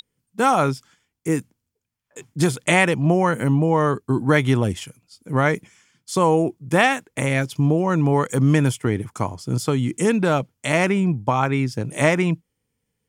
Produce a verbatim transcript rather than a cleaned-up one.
does, it just added more and more regulations, right? So that adds more and more administrative costs. And so you end up adding bodies and adding